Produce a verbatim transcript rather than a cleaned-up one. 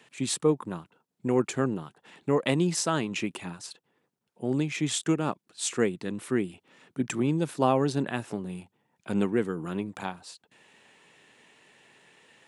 She spoke not, nor turned not, nor any sign she cast. Only she stood up, straight and free, between the flowers in Athelney and the river running past.